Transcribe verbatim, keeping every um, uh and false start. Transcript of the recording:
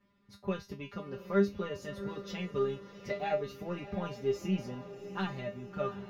quest to become the first player since Wilt Chamberlain to average forty points this season, I have you covered.